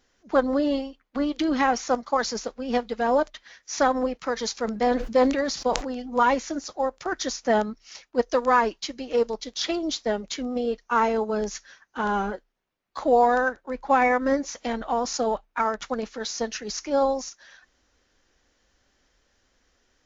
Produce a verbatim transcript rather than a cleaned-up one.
when we we do have some courses that we have developed. Some we purchase from vendors, but we license or purchase them with the right to be able to change them to meet Iowa's uh, core requirements and also our twenty-first century skills.